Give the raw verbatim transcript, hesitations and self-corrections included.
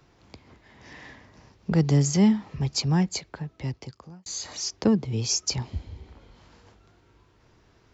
гдз математика пятый класс сто двести